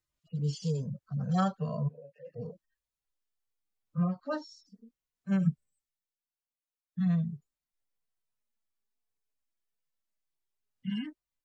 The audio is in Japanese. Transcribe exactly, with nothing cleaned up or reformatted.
厳しいのかなとは思うけど、まあ、かし、うん、うん。え